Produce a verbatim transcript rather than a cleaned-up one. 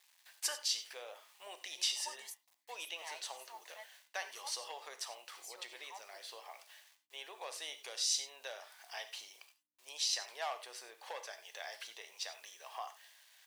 这几个目的其实不一定是冲突的，但有时候会冲突。我举个例子来说好了，你如果是一个新的 I P， 你想要就是扩展你的 I P 的影响力的话，